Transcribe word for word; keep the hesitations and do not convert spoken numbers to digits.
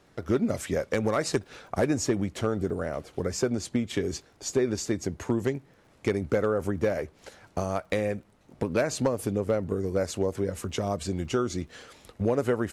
good enough yet. And when I said, I didn't say we turned it around. What I said in the speech is the state of the state's improving, getting better every day. Uh, and but last month in November, the last month we have for jobs in New Jersey, one of every